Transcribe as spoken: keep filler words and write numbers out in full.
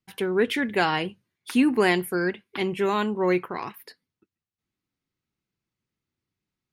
after Richard Guy, Hugh Blandford and John Roycroft.